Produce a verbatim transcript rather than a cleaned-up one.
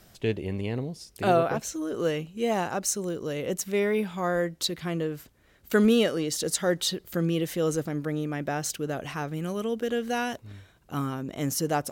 in the animals? Oh, absolutely. Yeah, absolutely. It's very hard to kind of, for me at least, it's hard to, for me to feel as if I'm bringing my best without having a little bit of that. Mm. Um, and so that's